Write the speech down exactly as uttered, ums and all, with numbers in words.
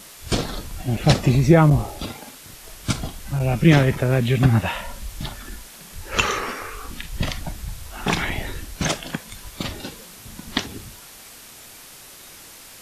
Infatti ci siamo alla prima vetta della giornata.